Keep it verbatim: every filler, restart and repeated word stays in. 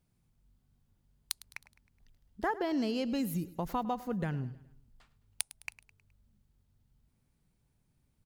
Da bɛn na yɛbɛzi ɔfabafo da no.